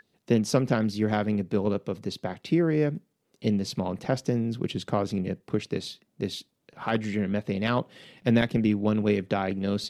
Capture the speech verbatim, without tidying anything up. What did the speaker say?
then sometimes you're having a buildup of this bacteria in the small intestines, which is causing you to push this, this hydrogen and methane out. And that can be one way of diagnosing